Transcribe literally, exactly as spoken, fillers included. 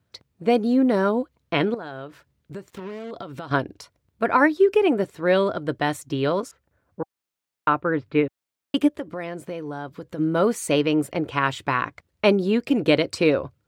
then you know and love the thrill of the hunt. But are you getting the thrill of the best deals? Shoppers do. They get the brands they love with the most savings and cash back, and you can get it too.